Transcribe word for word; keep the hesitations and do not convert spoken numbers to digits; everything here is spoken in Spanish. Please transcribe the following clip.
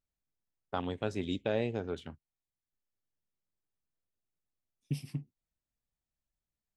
Está muy facilita esa, socio.